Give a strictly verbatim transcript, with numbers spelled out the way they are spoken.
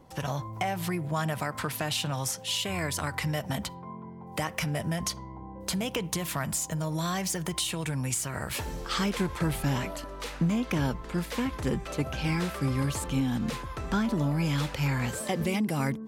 Every one of our professionals shares our commitment. That commitment to make a difference in the lives of the children we serve. Hydra Perfect. Makeup perfected to care for your skin. By L'Oréal Paris. At Vanguard,